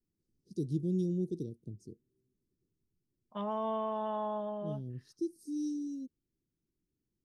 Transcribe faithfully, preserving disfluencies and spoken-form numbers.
ちょっと疑問に思うことがあったんですよ。ああ。一つ